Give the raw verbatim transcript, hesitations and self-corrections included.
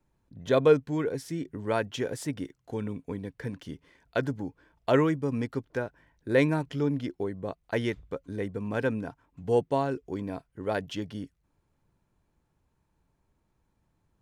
ꯖꯕꯜꯄꯨꯔ ꯑꯁꯤ ꯔꯥꯖ꯭ꯌ ꯑꯁꯤꯒꯤ ꯀꯣꯅꯨꯡ ꯑꯣꯏꯅ ꯈꯟꯈꯤ꯫ ꯑꯗꯨꯕꯨ ꯑꯔꯣꯏꯕ ꯃꯤꯀꯨꯞꯇ ꯂꯩꯉꯥꯛꯂꯣꯟꯒꯤ ꯑꯣꯏꯕ ꯑꯌꯦꯠꯄ ꯂꯩꯕ ꯃꯔꯝꯅ ꯚꯣꯄꯥꯜ ꯑꯣꯏꯅ ꯔꯥꯖ꯭ꯌꯒꯤ